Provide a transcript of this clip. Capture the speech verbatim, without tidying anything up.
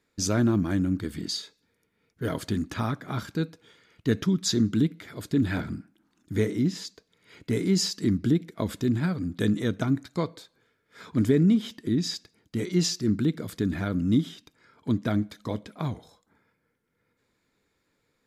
seiner Meinung gewiss. Wer auf den Tag achtet, der tut's im Blick auf den Herrn. Wer isst, der isst im Blick auf den Herrn, denn er dankt Gott. Und wer nicht isst, der isst im Blick auf den Herrn nicht und dankt Gott auch.